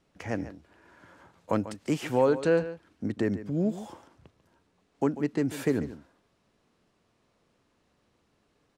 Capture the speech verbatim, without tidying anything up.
kennen. Und ich wollte mit dem Buch und mit dem Film